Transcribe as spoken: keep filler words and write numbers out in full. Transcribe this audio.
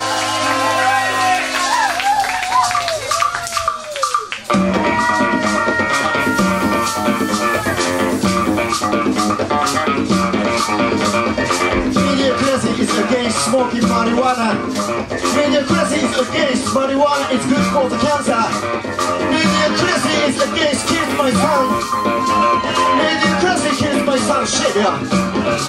Media Classic is against smoking marijuana. Media Classic is against marijuana, it's good for the cancer. Media Classic is against kill my son. Media Classic kills my son, shit, yeah.